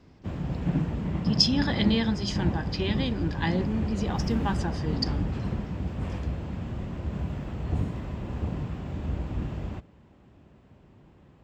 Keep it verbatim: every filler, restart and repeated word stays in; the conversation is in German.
Die Tiere ernähren sich von Bakterien und Algen, die sie aus dem Wasser filtern.